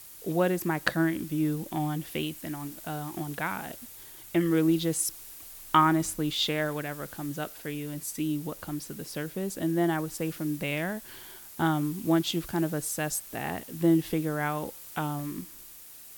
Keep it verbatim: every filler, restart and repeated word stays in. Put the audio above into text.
what is my current view on faith and on uh, on God, and really just honestly share whatever comes up for you and see what comes to the surface. And then I would say from there, um, once you've kind of assessed that, then figure out um,